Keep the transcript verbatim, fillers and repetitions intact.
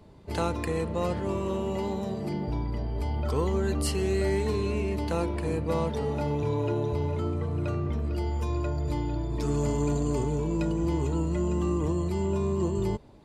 তাকে বরণ করছি, তাকে বরণ দূর